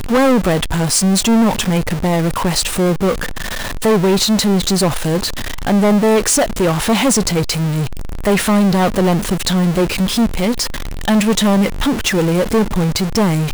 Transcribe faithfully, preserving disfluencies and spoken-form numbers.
Well-bred persons do not make a bare request for a book. They wait until it is offered, and then they accept the offer hesitatingly. They find out the length of time they can keep it, and return it punctually at the appointed day.